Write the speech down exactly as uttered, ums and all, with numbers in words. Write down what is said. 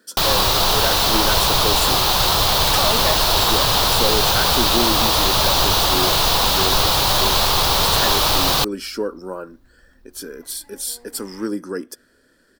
and it actually that's the first season. Oh, okay. Yeah, so it's actually really easy to jump into. Really interesting. It's technically really short run. It's a, it's it's it's a really great.